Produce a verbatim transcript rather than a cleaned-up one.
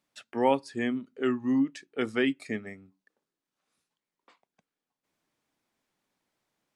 brought him a rude awakening.